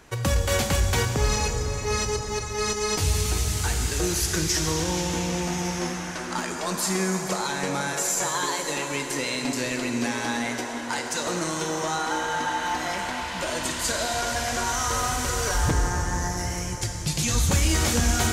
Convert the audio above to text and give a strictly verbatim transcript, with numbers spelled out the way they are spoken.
Control. I want you by my side every day and every night. I don't know why, but you turn on the light. You're sweeter.